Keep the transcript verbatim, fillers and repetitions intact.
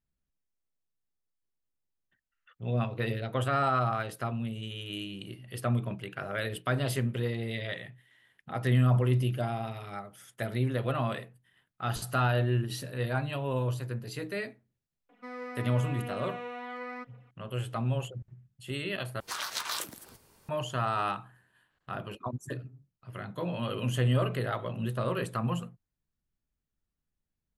Bueno, que la cosa está muy, está muy complicada. A ver, España siempre ha tenido una política terrible. Bueno, eh, hasta el, el año setenta y siete teníamos un dictador. Nosotros estamos, sí, hasta estamos a, a, pues, a un se- a Franco, un señor que era bueno, un dictador. Estamos